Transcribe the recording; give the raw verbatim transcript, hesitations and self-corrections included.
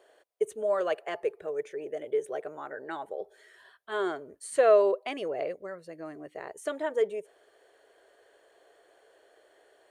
it's more like epic poetry than it is like a modern novel. Um, so anyway, where was I going with that? Sometimes I do